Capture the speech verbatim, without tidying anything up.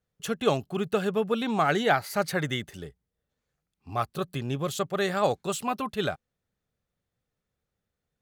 ଗଛଟି ଅଙ୍କୁରିତ ହେବ ବୋଲି ମାଳୀ ଆଶା ଛାଡ଼ି ଦେଇଥିଲେ, ମାତ୍ର ତିନି ବର୍ଷ ପରେ ଏହା ଅକସ୍ମାତ୍ ଉଠିଲା!